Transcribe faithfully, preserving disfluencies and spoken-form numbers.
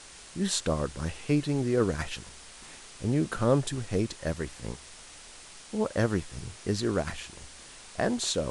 You start by hating the irrational, and you come to hate everything. For everything is irrational, and so